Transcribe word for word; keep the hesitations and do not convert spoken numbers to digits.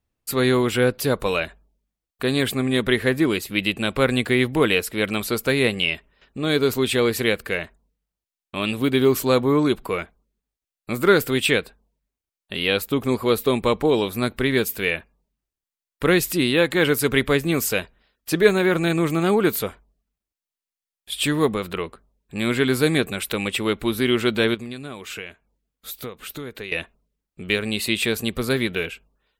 свое уже оттяпала. Конечно, мне приходилось видеть напарника и в более скверном состоянии, но это случалось редко. Он выдавил слабую улыбку. «Здравствуй, Чет». Я стукнул хвостом по полу в знак приветствия. «Прости, я, кажется, припозднился. Тебе, наверное, нужно на улицу?» С чего бы вдруг? Неужели заметно, что мочевой пузырь уже давит мне на уши? Стоп, что это я? Берни сейчас не позавидуешь.